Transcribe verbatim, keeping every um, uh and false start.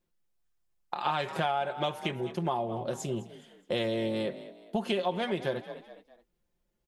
Ai, cara, mas eu fiquei muito mal. Assim, é... porque, obviamente, eu era